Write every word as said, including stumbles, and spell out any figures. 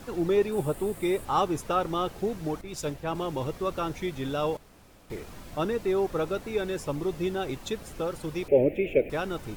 ઉમેર્યું હતું કે આ વિસ્તારમાં ખૂબ મોટી સંખ્યામાં મહત્વાકાંક્ષી જિલ્લાઓ છે અને તેઓ પ્રગતિ અને સમૃદ્ધિના ઇચ્છિત સ્તર સુધી પહોંચી શક્યા નથી.